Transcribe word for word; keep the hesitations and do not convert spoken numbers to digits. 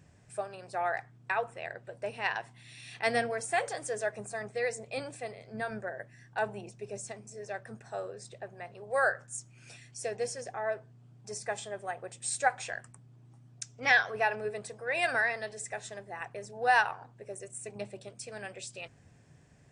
phonemes are out there, but they have. And then where sentences are concerned, there is an infinite number of these because sentences are composed of many words. So this is our discussion of language structure. Now, we got to move into grammar and a discussion of that as well because it's significant to an understanding.